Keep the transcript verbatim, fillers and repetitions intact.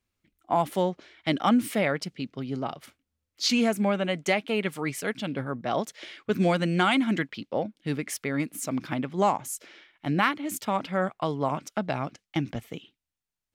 Awful and unfair to people you love. She has more than a decade of research under her belt with more than nine hundred people who've experienced some kind of loss, and that has taught her a lot about empathy.